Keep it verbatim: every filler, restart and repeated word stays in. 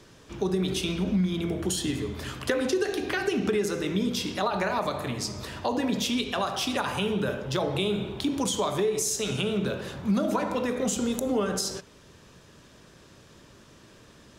ou demitindo o mínimo possível. Porque à medida que cada empresa demite, ela agrava a crise. Ao demitir, ela tira a renda de alguém que, por sua vez, sem renda, não vai poder consumir como antes.